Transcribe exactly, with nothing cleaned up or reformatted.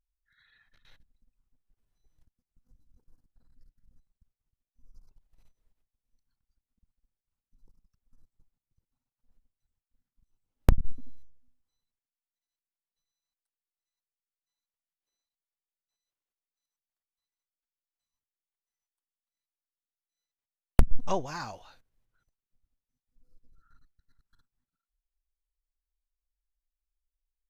Oh, wow.